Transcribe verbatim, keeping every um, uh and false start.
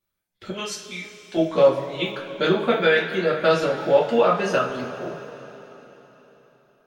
Pruski pułkownik ruchem ręki nakazał chłopu, aby zamilkł.